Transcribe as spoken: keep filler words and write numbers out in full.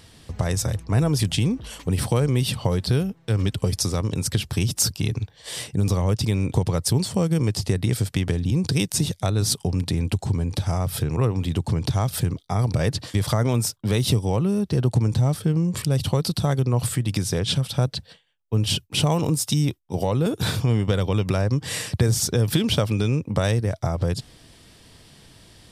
dabei seid. Mein Name ist Eugene und ich freue mich, heute äh, mit euch zusammen ins Gespräch zu gehen. In unserer heutigen Kooperationsfolge mit der D F F B Berlin dreht sich alles um den Dokumentarfilm oder um die Dokumentarfilmarbeit. Wir fragen uns, welche Rolle der Dokumentarfilm vielleicht heutzutage noch für die Gesellschaft hat und schauen uns die Rolle, wenn wir bei der Rolle bleiben, des äh, Filmschaffenden bei der Arbeit